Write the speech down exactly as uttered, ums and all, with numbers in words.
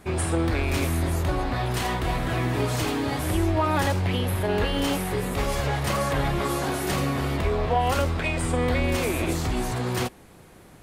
Piece of me. You want a piece of me. You want a piece of me.